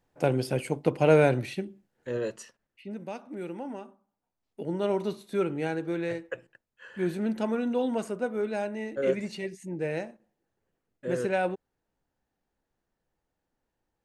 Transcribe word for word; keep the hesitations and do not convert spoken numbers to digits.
Mesela çok da para vermişim. Evet. Şimdi bakmıyorum ama onları orada tutuyorum. Yani, böyle, gözümün tam önünde olmasa da, böyle, hani, evin Evet. içerisinde Evet. mesela bu